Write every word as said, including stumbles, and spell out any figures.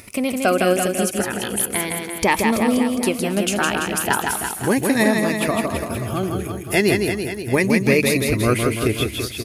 Looking at photos of these brownies and definitely give them a try yourself. When can I have my chocolate? I'm hungry. Any, any, any. Wendy Bakes and Commercial Kitchens.